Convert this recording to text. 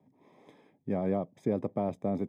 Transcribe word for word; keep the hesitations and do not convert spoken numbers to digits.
Ja, ja sieltä päästään sitten